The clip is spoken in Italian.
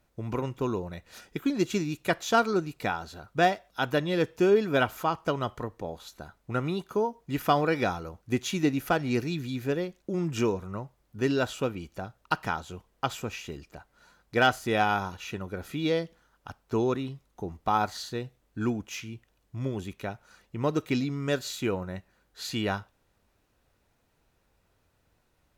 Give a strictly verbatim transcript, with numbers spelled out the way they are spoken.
un brontolone, e quindi decide di cacciarlo di casa. Beh, a Daniele Teuil verrà fatta una proposta. Un amico gli fa un regalo, decide di fargli rivivere un giorno della sua vita a caso, a sua scelta, grazie a scenografie, attori, comparse, luci, musica, in modo che l'immersione sia